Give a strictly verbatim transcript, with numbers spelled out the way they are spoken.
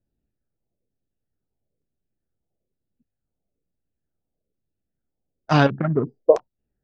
Ah, eu também.